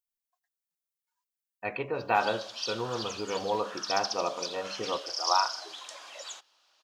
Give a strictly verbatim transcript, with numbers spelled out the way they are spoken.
Aquestes dades són una mesura molt eficaç de la presència del català a Internet.